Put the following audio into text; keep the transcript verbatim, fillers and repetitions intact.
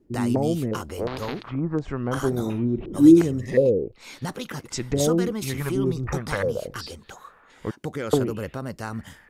moment, Jesus remembered when we would hear him say, today you're going to be with me in paradise. Pokiaľ sa dobre pamätám,